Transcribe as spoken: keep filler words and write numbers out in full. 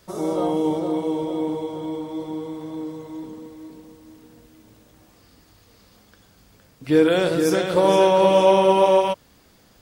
گره ز کار